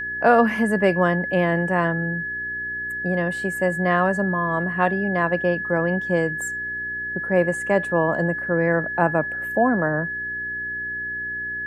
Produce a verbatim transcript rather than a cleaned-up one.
oh, is a big one. And, um, you know, she says, now as a mom, how do you navigate growing kids who crave a schedule in the career of, of a performer